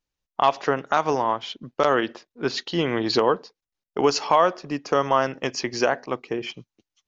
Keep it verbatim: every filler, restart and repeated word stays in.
After an avalanche buried the skiing resort, it was hard to determine its exact location.